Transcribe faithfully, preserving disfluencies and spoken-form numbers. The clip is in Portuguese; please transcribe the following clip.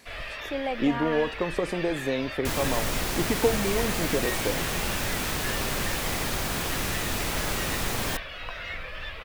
Que legal. E de um outro como se fosse um desenho feito à mão. E ficou muito interessante.